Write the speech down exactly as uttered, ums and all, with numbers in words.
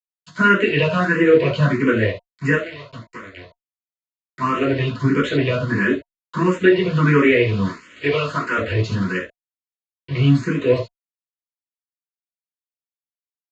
സംസ്ഥാനത്ത് ഇടനാഴികൾ പ്രഖ്യാപിക്കുമെന്ന് ജർമ്മനി പറഞ്ഞു. പാർലമെന്റിൽ ഭൂരിപക്ഷമില്ലാത്തതിനാൽ ക്രോസ് ബെഞ്ച് പിന്തുണയോടെയായിരുന്നു ലിബറൽ സർക്കാർ ഭരിച്ചിരുന്നത്. ഗ്രീൻസിൽ